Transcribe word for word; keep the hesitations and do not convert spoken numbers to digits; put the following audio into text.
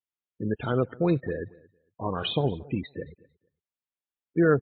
in the time appointed on our solemn feast day. We are